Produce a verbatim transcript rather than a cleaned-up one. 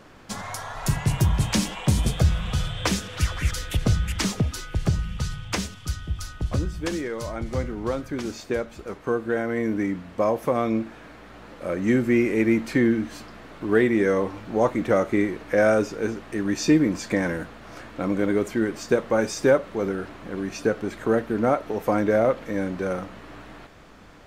On this video, I'm going to run through the steps of programming the Baofeng uh, U V eighty-two radio walkie-talkie as a, a receiving scanner. I'm going to go through it step by step. Whether every step is correct or not, we'll find out. And uh,